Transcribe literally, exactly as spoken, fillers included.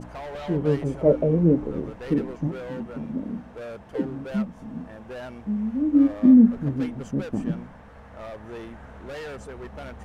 She wasn't so amiable to build and the total depth, and then uh, a complete description of the layers that we penetrate.